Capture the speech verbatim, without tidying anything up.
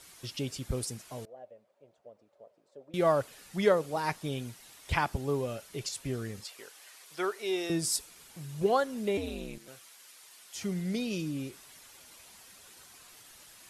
is J T Poston's eleventh in twenty twenty. So we are we are lacking Kapalua experience here. There is one name to me